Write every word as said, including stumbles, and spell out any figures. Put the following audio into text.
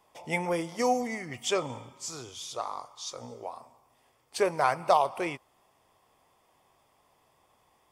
因为忧郁症自杀身亡，这难道对